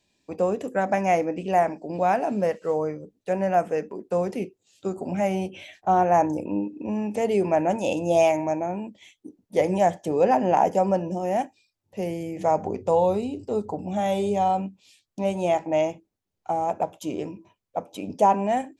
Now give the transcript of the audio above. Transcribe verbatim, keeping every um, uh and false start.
Buổi tối thực ra ban ngày mình đi làm cũng quá là mệt rồi, cho nên là về buổi tối thì tôi cũng hay ờ, làm những cái điều mà nó nhẹ nhàng, mà nó dạng như là chữa lành lại cho mình thôi á. Thì vào buổi tối tôi cũng hay ờ, nghe nhạc nè, ờ, đọc truyện đọc truyện tranh á.